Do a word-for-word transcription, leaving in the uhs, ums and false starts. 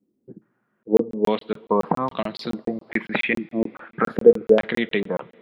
Wood was the personal consulting physician of President Zachary Taylor.